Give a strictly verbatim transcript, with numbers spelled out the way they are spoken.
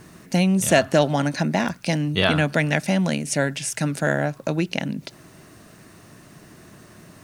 things yeah. that they'll want to come back and, yeah. you know, bring their families or just come for a, a weekend.